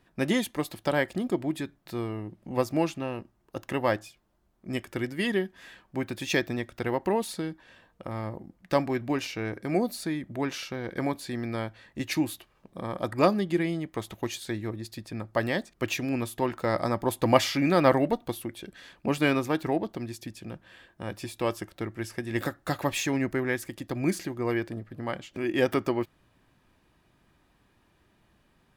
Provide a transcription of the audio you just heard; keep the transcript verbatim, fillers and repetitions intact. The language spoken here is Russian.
Надеюсь, просто вторая книга будет, возможно, открывать некоторые двери, будет отвечать на некоторые вопросы, там будет больше эмоций, больше эмоций именно и чувств от главной героини, просто хочется ее действительно понять, почему настолько она просто машина, она робот, по сути. Можно ее назвать роботом, действительно, те ситуации, которые происходили. Как, как вообще у нее появляются какие-то мысли в голове, ты не понимаешь. И от этого...